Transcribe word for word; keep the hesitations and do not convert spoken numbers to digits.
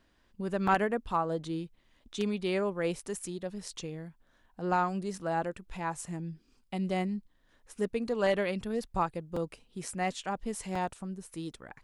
With a muttered apology, Jimmie Dale raised the seat of his chair, allowing this letter to pass him, and then, slipping the letter into his pocketbook, he snatched up his hat from the seat rack.